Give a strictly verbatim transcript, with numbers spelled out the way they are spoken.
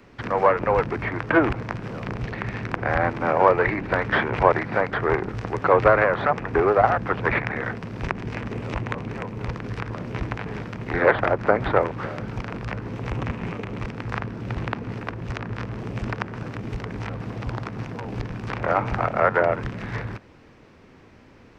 Nobody know it but you two. And uh, whether he thinks what he thinks, we, because that has something to do with our position here. Yes, I think so. Yeah, I, I doubt it.